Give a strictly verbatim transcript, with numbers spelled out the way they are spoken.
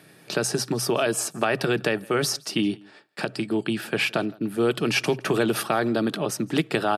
Klassismus so als weitere Diversity-Kategorie verstanden wird und strukturelle Fragen damit aus dem Blick geraten.